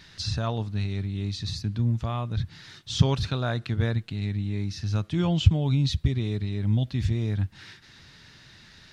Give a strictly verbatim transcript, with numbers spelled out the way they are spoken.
Hetzelfde, Heer Jezus, te doen, Vader. Soortgelijke werken, Heer Jezus. Dat u ons mogen inspireren, Heer, motiveren.